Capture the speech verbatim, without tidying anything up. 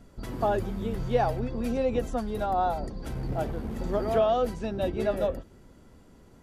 Uh, yeah, we we here to get some, you know, uh, uh, drugs and uh, you yeah. know. No